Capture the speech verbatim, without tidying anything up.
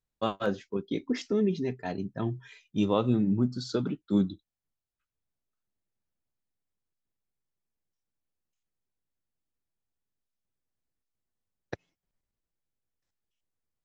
porque costumes, né, cara? Então, envolve muito sobre tudo.